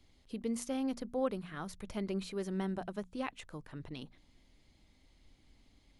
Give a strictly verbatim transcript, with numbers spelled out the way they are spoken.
He'd been staying at a boarding house pretending she was a member of a theatrical company.